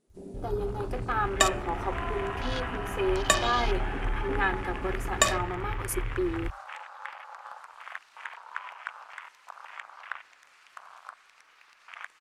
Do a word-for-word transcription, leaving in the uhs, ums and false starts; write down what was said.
แต่ยังไงก็ตามเราขอขอบคุณที่คุณเซฟได้ทำงานกับบริษัทเรามามากกว่าสิบปี